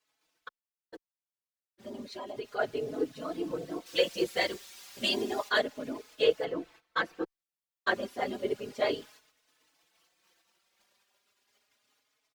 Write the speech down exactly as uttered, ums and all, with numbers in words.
నిమిషాల రికార్డింగ్ ను జూరీ ముందు ప్లే చేశారు. దీనిలో అరుపులు, కేకలు, ఆదేశాలు వినిపించాయి.